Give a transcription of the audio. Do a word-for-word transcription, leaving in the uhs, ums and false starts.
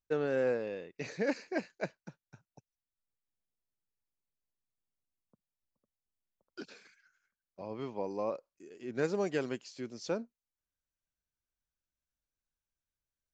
demek. Abi valla e, ne zaman gelmek istiyordun sen?